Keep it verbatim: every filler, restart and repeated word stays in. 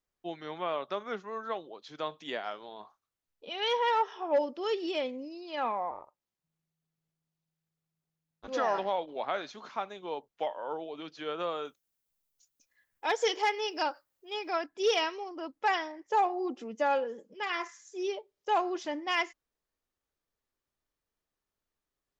我明白了，但为什么让我去当 D M 啊？因为它有好多演绎哦。那这样的对，话，我还得去看那个本儿，我就觉得而且它那个那个 D M 的伴造物主叫纳西，造物神纳西。